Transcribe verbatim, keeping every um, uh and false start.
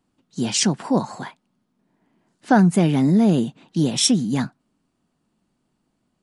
也受破坏，放在人类也是一样。